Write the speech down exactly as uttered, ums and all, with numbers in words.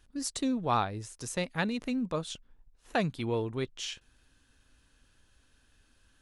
was too wise to say anything but, "Thank you, old witch."